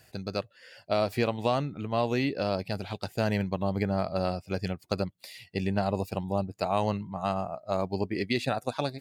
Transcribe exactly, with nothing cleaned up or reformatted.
بدر. في رمضان الماضي كانت الحلقة الثانية من برنامجنا ثلاثين ألف قدم اللي نعرضه في رمضان بالتعاون مع أبو ظبي إيفيشن. أعتقد حلقة